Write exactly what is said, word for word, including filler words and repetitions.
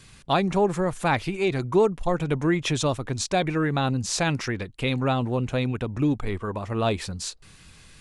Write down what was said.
I'm told for a fact he ate a good part of the breeches off a constabulary man in Santry that came round one time with a blue paper about a licence.